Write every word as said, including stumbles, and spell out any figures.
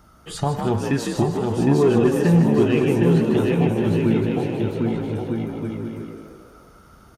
San Francisco, vous are listening to reggae music and